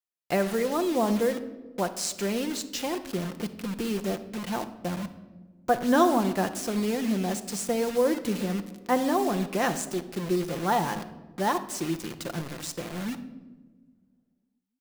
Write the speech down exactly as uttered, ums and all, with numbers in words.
Everyone wondered what strange champion it could be that could help them. But no one got so near him as to say a word to him, and no one guessed it could be the lad. That's easy to understand.